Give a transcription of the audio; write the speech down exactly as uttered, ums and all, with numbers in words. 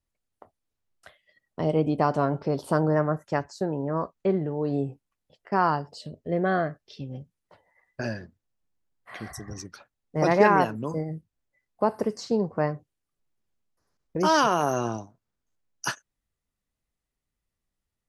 ha ereditato anche il sangue da maschiaccio mio e lui il calcio, le macchine, Eh, queste cose qua. le Quanti anni hanno? ragazze, quattro e cinque, capisci? Ah,